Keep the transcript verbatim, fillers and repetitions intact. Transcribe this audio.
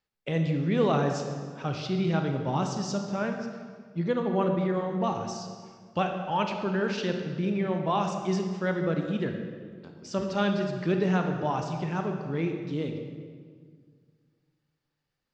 and you realize how shitty having a boss is sometimes, you're going to want to be your own boss. But entrepreneurship and being your own boss isn't for everybody either. Sometimes it's good to have a boss. You can have a great gig,